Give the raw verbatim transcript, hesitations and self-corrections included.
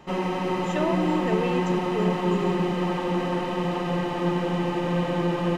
Show me the way to Brooklyn.